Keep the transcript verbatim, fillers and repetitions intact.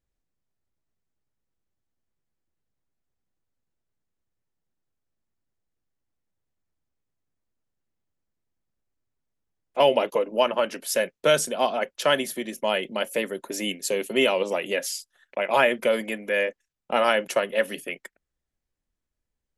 Oh my God, one hundred percent. Personally, uh, like Chinese food is my my favorite cuisine. So for me, I was like, yes, like I am going in there and I am trying everything.